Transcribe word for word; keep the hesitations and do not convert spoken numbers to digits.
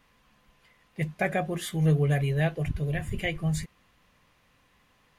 Destaca por su regularidad ortográfica y consistencia.